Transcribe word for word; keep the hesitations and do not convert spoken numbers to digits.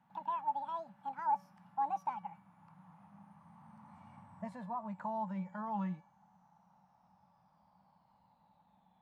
Compare it with the A in Alice on this dagger. This is what we call the early